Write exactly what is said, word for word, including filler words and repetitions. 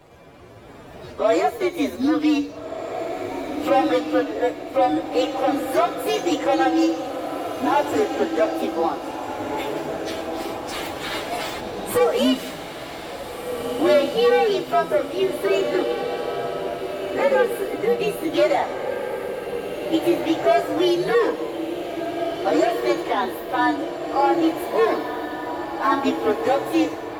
Royal cities moving from a, from a consumptive economy now to a productive one. So if we're here in front of you saying, look, let us do this together, it is because we know Oyo State can stand on its own and be productive